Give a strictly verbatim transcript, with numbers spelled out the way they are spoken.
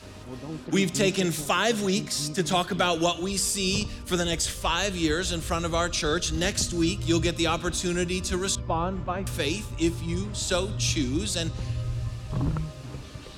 We've taken five weeks to talk about what we see for the next five years in front of our church. Next week, you'll get the opportunity to respond by faith if you so choose. And